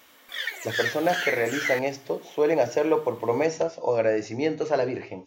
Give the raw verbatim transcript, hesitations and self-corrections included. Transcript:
Las personas que realizan esto suelen hacerlo por promesas o agradecimientos a la Virgen.